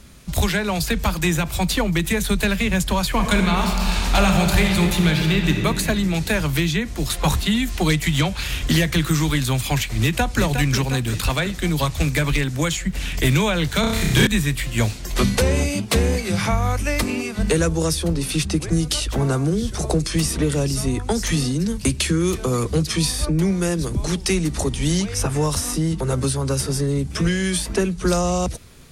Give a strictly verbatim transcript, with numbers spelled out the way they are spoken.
Projet lancé par des apprentis en B T S hôtellerie-restauration à Colmar. À la rentrée, ils ont imaginé des box alimentaires végé pour sportives, pour étudiants. Il y a quelques jours, ils ont franchi une étape lors d'une journée de travail que nous racontent Gabriel Boischu et Noah Alcock, deux des étudiants. Élaboration des fiches techniques en amont pour qu'on puisse les réaliser en cuisine et que euh, on puisse nous-mêmes goûter les produits, savoir si on a besoin d'assaisonner plus tel plat.